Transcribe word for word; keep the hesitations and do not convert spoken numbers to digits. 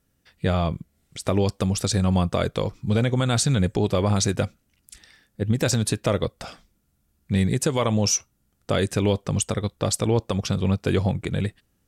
ja sitä luottamusta siihen omaan taitoon. Mutta ennen kuin mennään sinne, niin puhutaan vähän siitä, että mitä se nyt sitten tarkoittaa. Niin itsevarmuus tai itseluottamus tarkoittaa sitä luottamuksen tunnetta johonkin. Eli